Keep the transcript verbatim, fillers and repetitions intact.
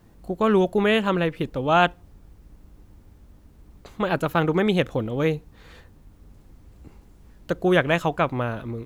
กูก็รู้กูไม่ได้ทำอะไรผิดแต่ว่ามันอาจจะฟังดูไม่มีเหตุผลนะเว้ยแต่กูอยากได้เขากลับมามึง